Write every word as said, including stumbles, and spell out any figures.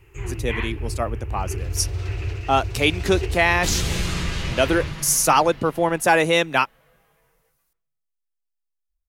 Positivity. We'll start with the positives. Uh, Caden Cook Cash, another solid performance out of him. Not